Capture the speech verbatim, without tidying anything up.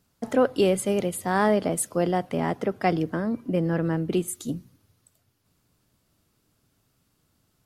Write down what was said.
Y es egresada de la Escuela Teatro Caliban de Norman Briski.